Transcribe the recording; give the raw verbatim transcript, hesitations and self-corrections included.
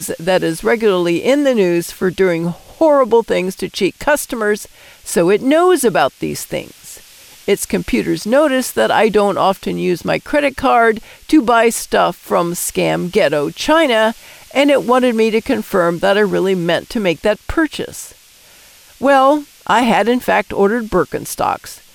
that is regularly in the news for doing horrible things to cheat customers, so it knows about these things. Its computers notice that I don't often use my credit card to buy stuff from Scam Ghetto China, and it wanted me to confirm that I really meant to make that purchase. Well, I had in fact ordered Birkenstocks,